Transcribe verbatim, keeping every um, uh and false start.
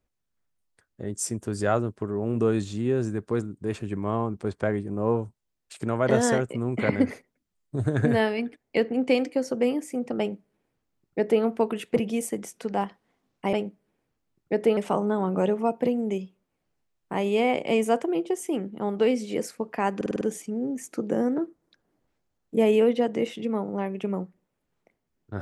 A gente se entusiasma por um, dois dias e depois deixa de mão, depois pega de novo. Acho que não vai dar Ah, certo nunca, né? não, eu eu entendo que eu sou bem assim também. Eu tenho um pouco de preguiça de estudar. Aí eu tenho, eu falo, não, agora eu vou aprender. Aí é, é exatamente assim. É um dois dias focado assim, estudando, e aí eu já deixo de mão, largo de mão.